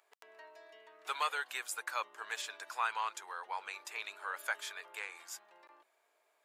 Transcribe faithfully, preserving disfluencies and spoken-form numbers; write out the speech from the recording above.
The mother gives the cub permission to climb onto her while maintaining her affectionate gaze.